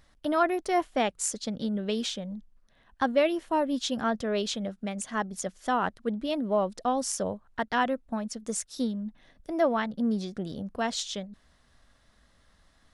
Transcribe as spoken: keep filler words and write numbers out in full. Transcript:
In order to effect such an innovation, a very far-reaching alteration of men's habits of thought would be involved also at other points of the scheme than the one immediately in question.